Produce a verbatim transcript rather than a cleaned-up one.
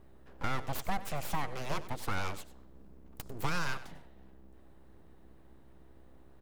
Uh, the scripture certainly emphasized that